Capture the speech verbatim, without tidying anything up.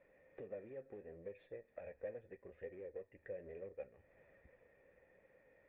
Todavía pueden verse arcadas de crucería gótica en el órgano.